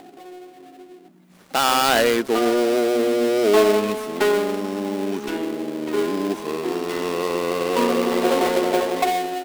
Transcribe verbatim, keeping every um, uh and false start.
待功夫如何？